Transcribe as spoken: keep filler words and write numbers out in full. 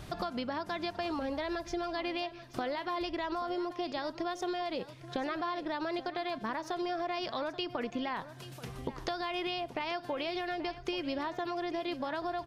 विवाह कार्य महिंद्रा मैक्सिमा गाड़ी रे कल्लाबाहाली ग्राम अभिमुखे जाउथबा समय चनाबाहाल ग्राम निकट में भारसाम्य हराई ओलटी पड़िथिला। उक्त गाड़ी रे प्राय बीस जन व्यक्ति विवाह सामग्री धरी बरघर